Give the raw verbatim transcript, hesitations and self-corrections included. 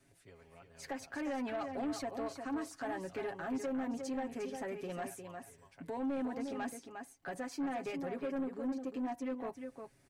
しかし彼らには恩赦とハマスから抜ける安全な道が提示されています。亡命もできます。ガザ市内でどれほどの軍事的な圧力を